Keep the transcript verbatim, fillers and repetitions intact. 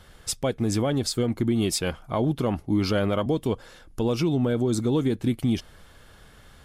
спать на диване в своем кабинете, а утром, уезжая на работу, положил у моего изголовья три книжки.